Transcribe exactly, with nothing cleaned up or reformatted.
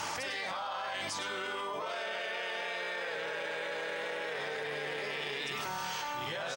behind to wait. Yes,